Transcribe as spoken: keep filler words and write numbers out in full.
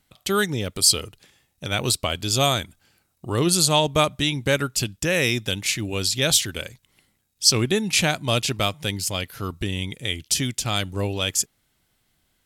during the episode, and that was by design. Rose is all about being better today than she was yesterday. So we didn't chat much about things like her being a two-time Rolex